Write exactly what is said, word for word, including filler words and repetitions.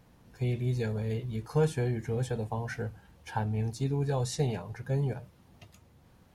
可以理解为以科学与哲学的方式阐明基督教信仰之根源。